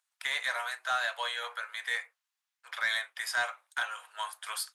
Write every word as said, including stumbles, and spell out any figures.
¿Qué herramienta de apoyo permite ralentizar a los monstruos